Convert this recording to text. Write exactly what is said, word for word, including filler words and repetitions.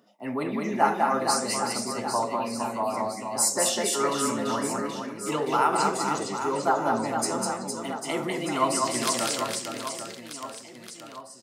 And when you do that harvesting, something called anxiety, especially early in the morning, it allows you to build that momentum, and everything else is going to start.